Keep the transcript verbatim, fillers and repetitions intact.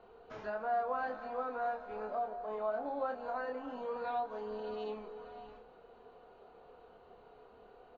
السماوات وما في الأرض وهو العلي العظيم.